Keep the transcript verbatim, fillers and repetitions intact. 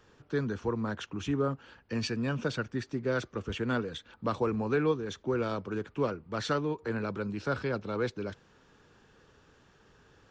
de forma exclusiva enseñanzas artísticas profesionales, bajo el modelo de escuela proyectual, basado en el aprendizaje a través de las